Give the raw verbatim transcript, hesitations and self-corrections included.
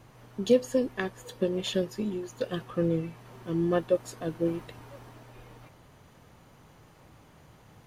Gibson asked permission to use the acronym, and Maddox agreed.